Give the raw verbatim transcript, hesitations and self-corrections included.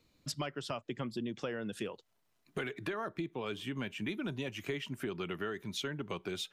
Microsoft becomes a new player in the field. But there are people, as you mentioned, even in the education field, that are very concerned about this.